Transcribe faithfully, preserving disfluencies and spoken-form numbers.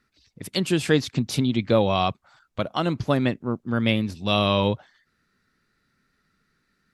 if interest rates continue to go up, but unemployment re- remains low,